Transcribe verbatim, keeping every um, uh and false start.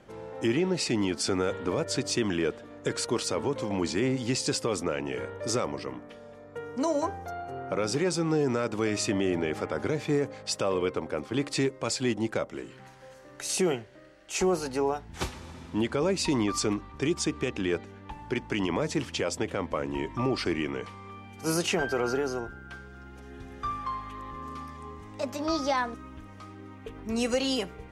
Ирина Синицына, двадцать семь лет, экскурсовод в Музее естествознания, замужем. Ну? Разрезанная надвое семейная фотография стала в этом конфликте последней каплей. Ксюнь, чего за дела? Николай Синицын, тридцать пять лет, предприниматель в частной компании, муж Ирины. Ты зачем это разрезала? Это не я. Не ври.